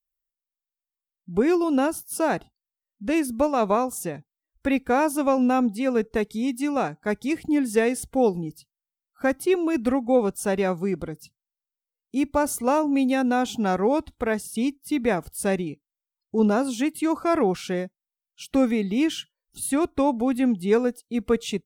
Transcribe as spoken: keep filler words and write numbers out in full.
Был у нас царь, да избаловался, приказывал нам делать такие дела, каких нельзя исполнить. Хотим мы другого царя выбрать. И послал меня наш народ просить тебя в цари. У нас житье хорошее, что велишь, все то будем делать и почитать.